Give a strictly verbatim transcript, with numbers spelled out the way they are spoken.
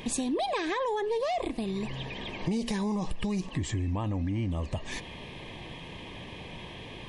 Se minä haluan jo järvelle. Mikä unohtui? Kysyi Manu Miinalta.